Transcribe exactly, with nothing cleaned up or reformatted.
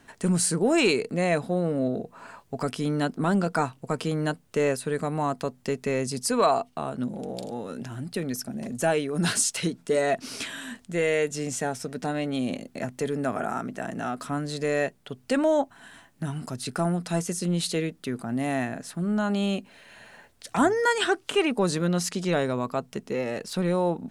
でもすごいね本をお書きにな漫画かお書きになってそれがまあ当たっていて実はあのなんていうんですかね財を成していてで人生遊ぶためにやってるんだからみたいな感じでとってもなんか時間を大切にしてるっていうかねそんなにあんなにはっきりこう自分の好き嫌いが分かっててそれを